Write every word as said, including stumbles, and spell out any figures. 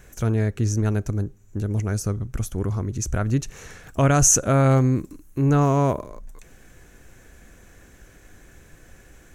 W stronie jakieś zmiany to będzie można je sobie po prostu uruchomić i sprawdzić. Oraz um, no